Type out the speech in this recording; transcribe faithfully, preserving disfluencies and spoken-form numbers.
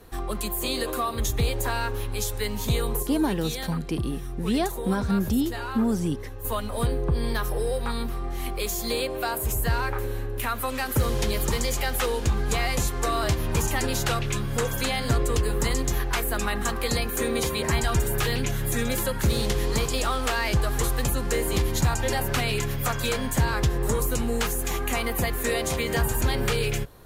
Und die Ziele kommen später. Ich bin hier um gemalos punkt de. Wir machen die Musik. Von unten nach oben. Ich lebe, was ich sag. Kam von ganz unten, jetzt bin ich ganz oben. Yeah, ich boy, ich kann nie stoppen. Hoch wie ein Lottogewinn. Eis an meinem Handgelenk, fühl mich wie ein Autos drin. Fühl mich so clean, lately on ride. Doch ich bin zu busy, stapel das Paid. Fuck jeden Tag, große Moves. Keine Zeit für ein Spiel, das ist mein Weg.